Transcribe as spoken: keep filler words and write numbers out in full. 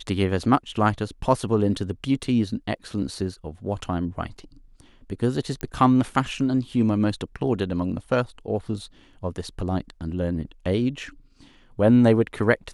to give as much light as possible into the beauties and excellences of what I am writing, because it has become the fashion and humour most applauded among the first authors of this polite and learned age, when they would correct